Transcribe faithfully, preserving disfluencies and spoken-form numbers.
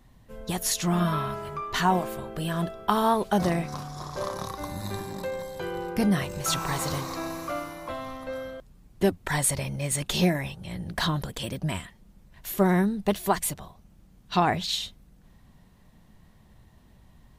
yet strong and powerful beyond all other... Good night, Mister President. The President is a caring and complicated man. Firm but flexible. Harsh